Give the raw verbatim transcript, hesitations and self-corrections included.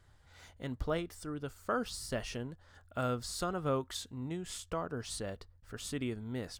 and played through the first session of Son of Oak's new starter set for City of Mist,